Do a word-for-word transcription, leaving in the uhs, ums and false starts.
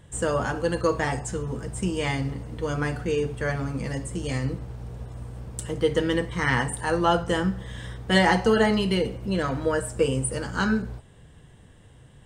So I'm going to go back to a T N, doing my creative journaling in a T N. I did them in the past. I love them, but I thought I needed, you know, more space. And I'm